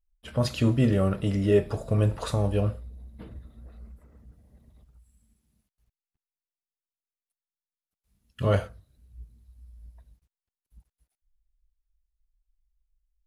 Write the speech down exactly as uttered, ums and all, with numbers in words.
Tu penses qu'Yobi, il, est en- il y est pour combien de pourcents environ? Ouais.